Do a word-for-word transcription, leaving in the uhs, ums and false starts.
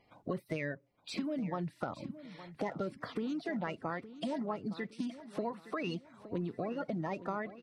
with their two-in-one foam that both cleans your night guard and whitens your teeth for free when you order a night guard